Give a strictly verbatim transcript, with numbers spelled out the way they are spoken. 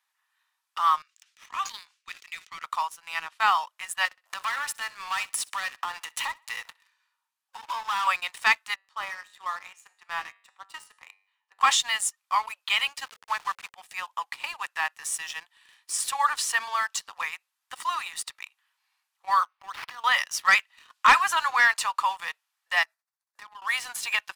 Um, problem with the new protocols in the N F L is that the virus then might spread undetected, allowing infected players who are asymptomatic to participate. The question is, are we getting to the point where people feel okay with that decision, sort of similar to the way the flu used to be, or, or still is, right? I was unaware until COVID that there were reasons to get the